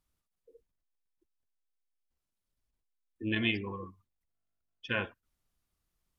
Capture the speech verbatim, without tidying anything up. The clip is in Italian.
Il nemico proprio. Certo.